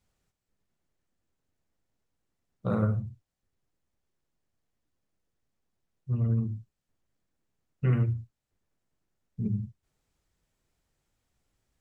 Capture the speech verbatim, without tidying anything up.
آه. مم. مم. مم.